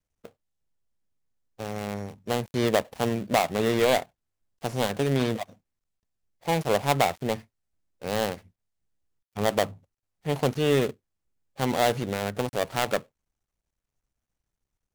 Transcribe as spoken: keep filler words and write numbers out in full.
เอ่อบางทีแบบทำบาปมาเยอะๆอะศาสนาก็จะมีแบบห้องสารภาพบาปใช่ไหมอาสำหรับแบบให้คนที่ทำอะไรผิดมาแล้วก็มาสารภาพกับ